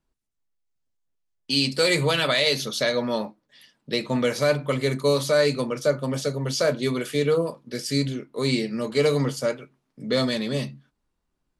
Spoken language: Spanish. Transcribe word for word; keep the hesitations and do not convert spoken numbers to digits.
Y Tori es buena para eso, o sea, como de conversar cualquier cosa y conversar, conversar, conversar. Yo prefiero decir, oye, no quiero conversar, veo mi anime.